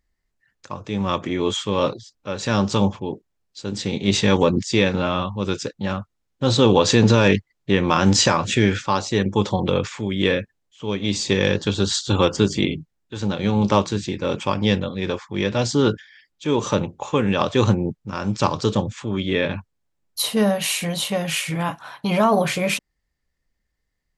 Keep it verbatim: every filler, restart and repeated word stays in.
搞定吗？比如说，呃，向政府申请一些文件啊，或者怎样。但是我现在也蛮想去发现不同的副业，做一些就是适合自己，就是能用到自己的专业能力的副业，但是就很困扰，就很难找这种副业。确实确实，你知道我其实是